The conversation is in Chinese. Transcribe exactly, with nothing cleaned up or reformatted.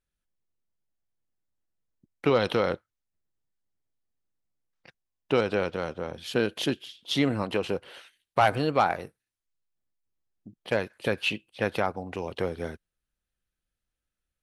对对对对对对，是是，基本上就是百分之百在在居在家工作。对对